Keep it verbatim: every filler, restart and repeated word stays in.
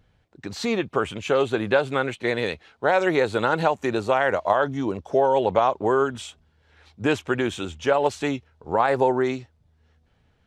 The conceited person shows that he doesn't understand anything. Rather, he has an unhealthy desire to argue and quarrel about words. This produces jealousy, rivalry.